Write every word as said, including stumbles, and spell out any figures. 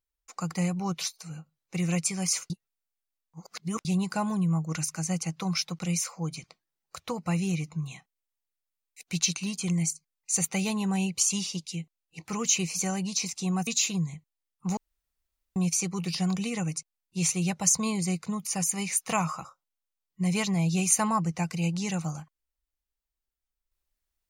когда я бодрствую, превратилась в... Я никому не могу рассказать о том, что происходит. Кто поверит мне? Впечатлительность, состояние моей психики и прочие физиологические причины. Вот мне все будут жонглировать, если я посмею заикнуться о своих страхах. Наверное, я и сама бы так реагировала.